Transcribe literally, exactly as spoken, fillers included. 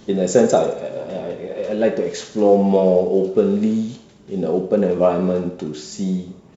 in a sense I I I like to explore more openly in a open environment to see